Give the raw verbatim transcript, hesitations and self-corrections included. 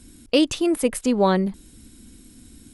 eighteen sixty-one